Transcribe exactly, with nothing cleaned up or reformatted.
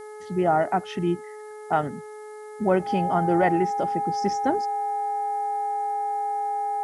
we are actually um, working on the red list of ecosystems.